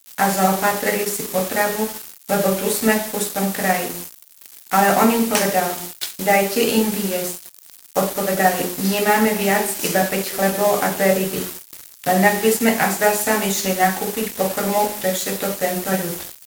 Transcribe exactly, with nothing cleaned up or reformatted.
a zaopatrili si potrebu, lebo tu sme v pustom kraji. Ale on im povedal, dajte im vyjesť. Odpovedali, nemáme viac, iba päť chlebov a dve ryby. Len ak by sme azda sami šli nakúpiť pokrmu pre všetok tento ľud.